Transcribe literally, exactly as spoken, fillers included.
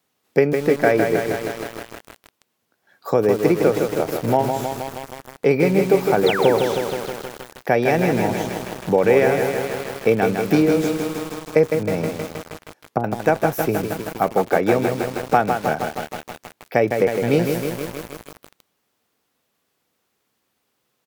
Pentecaide. Jodetritos plasmos, egeneto jalejos, caiánemos, borea, enantíos, epne, pantapasin, apocayom, panta, caipecnis,